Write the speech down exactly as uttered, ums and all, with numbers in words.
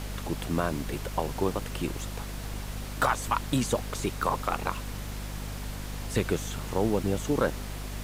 Jotkut mäntit alkoivat kiusata. Kasva isoksi, kakara! Sekös rouvani ja Sure